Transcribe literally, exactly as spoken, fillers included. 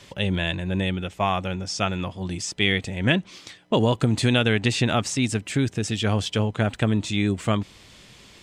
Amen. In the name of the Father, and the Son, and the Holy Spirit. Amen. Well, welcome to another edition of Seeds of Truth. This is your host, Joel Kraft, coming to you from